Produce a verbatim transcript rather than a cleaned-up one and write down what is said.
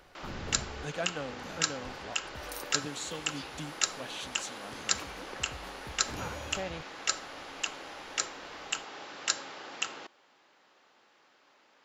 Like, I know, I know, but there's so many deep questions in my head. Ah, Kenny.